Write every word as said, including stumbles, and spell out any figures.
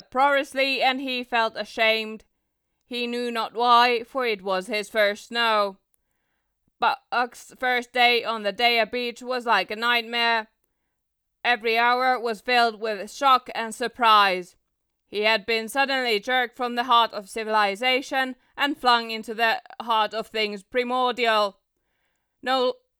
Previously, and he felt ashamed. He knew not why, for it was his first snow. Buck's first day on the Daya beach was like a nightmare. Every hour was filled with shock and surprise. He had been suddenly jerked from the heart of civilization and flung into the heart of things primordial. No